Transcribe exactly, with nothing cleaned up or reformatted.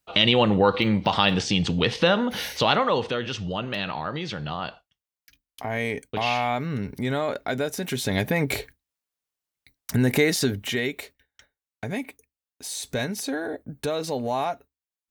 anyone working behind the scenes with them. So I don't know if they're just one-man armies or not. I, Which... um, you know, that's interesting. I think in the case of Jake, I think Spencer does a lot